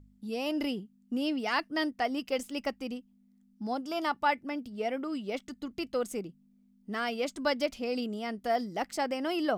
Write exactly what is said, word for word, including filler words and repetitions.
ಏನ್ರಿ ನೀವ್ ಯಾಕ್ ನನ್ ತಲಿ ಕೆಡಸ್ಲಿಕತ್ತೀರಿ. ಮೊದ್ಲಿನ್ ಅಪಾರ್ಟ್‌ಮೆಂಟ್ ಎರ್ಡೂ ಎಷ್ಟ್ ತುಟ್ಟಿ ತೋರ್ಸಿರಿ. ನಾ ಎಷ್ಟ್ ಬಜೆಟ್ ಹೇಳಿನಿ ಅಂತ ಲಕ್ಷ್ ಅದನೋ ಇಲ್ಲೋ.